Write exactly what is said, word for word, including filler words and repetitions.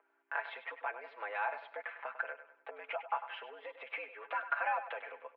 اسہِ چھُ پننِس معیارس پٮ۪ٹھ فخر تہٕ مےٚ چھُ افسوس زِ ژےٚ چھُے یوٗتاہ خراب تجربہٕ